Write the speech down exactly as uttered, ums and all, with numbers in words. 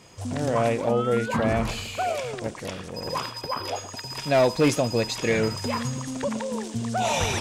Alright, already trash. Okay, well. No, please don't glitch through.